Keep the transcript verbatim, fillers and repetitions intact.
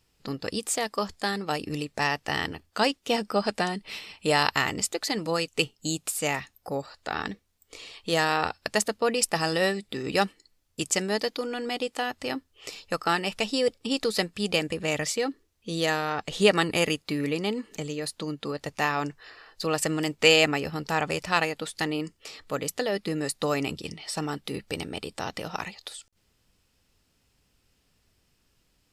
tunto itseä kohtaan vai ylipäätään kaikkea kohtaan, ja äänestyksen voitti itseä kohtaan. Ja tästä podistahan löytyy jo itsemyötätunnon meditaatio, joka on ehkä hi- hitusen pidempi versio ja hieman erityylinen. Eli jos tuntuu, että tämä on sulla semmoinen teema, johon tarvitset harjoitusta, niin podista löytyy myös toinenkin samantyyppinen meditaatioharjoitus.